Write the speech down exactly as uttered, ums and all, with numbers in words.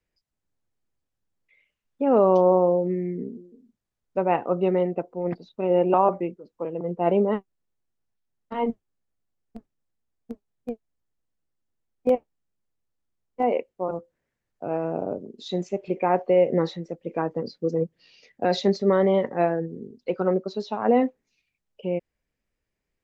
Io, mh, vabbè, ovviamente appunto scuole dell'obbligo, scuole elementari medie, e poi eh, scienze applicate, no, scienze applicate, scusami, eh, scienze umane, ehm, economico-sociale,